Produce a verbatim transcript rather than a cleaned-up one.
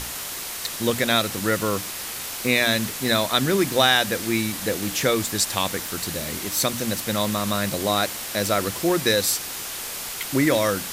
looking out at the river. And, you know, I'm really glad that we that we chose this topic for today. It's something that's been on my mind a lot as I record this. We are